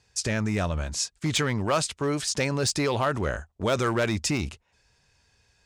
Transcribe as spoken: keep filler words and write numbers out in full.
Stand the elements, featuring rust-proof stainless steel hardware, weather-ready teak,